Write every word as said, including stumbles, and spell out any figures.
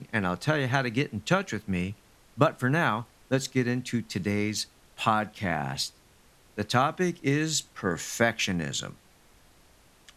and I'll tell you how to get in touch with me. But for now, let's get into today's podcast. The topic is perfectionism.